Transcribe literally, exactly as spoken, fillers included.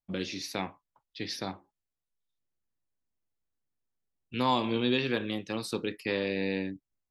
Vabbè, ci sta, ci sta. No, non mi piace per niente, non so perché.